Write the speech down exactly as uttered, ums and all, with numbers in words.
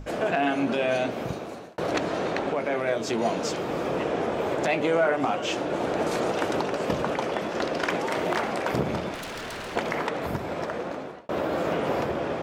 and uh, whatever else you want. Thank you very much.